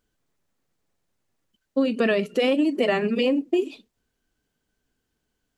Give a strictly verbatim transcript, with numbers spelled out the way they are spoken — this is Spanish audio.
Uy, pero este es literalmente